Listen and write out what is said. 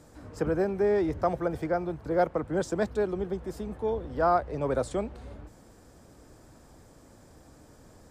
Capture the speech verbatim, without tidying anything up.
Se pretende y estamos planificando entregar para el primer semestre del dos mil veinticinco ya en operación